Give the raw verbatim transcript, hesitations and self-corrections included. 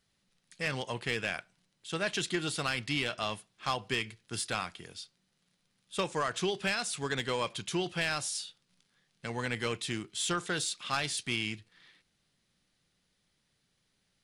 And we'll okay that. So that just gives us an idea of how big the stock is. So for our toolpaths, we're going to go up to toolpaths, and we're going to go to surface high speed.